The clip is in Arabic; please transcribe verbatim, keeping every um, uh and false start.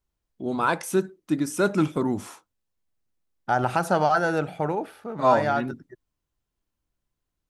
ومعاك ست جسات للحروف. على حسب عدد الحروف اه معايا يعني عدد كده.